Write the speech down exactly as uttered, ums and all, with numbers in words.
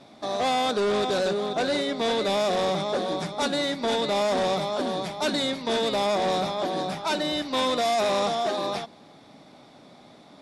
Ali Mola, Ali Mola, Ali Mola, Ali Mola.